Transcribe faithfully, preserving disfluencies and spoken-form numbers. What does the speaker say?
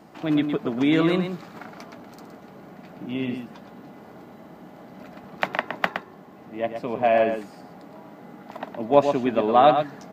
when you put the wheel in, use the axle has a washer with a lug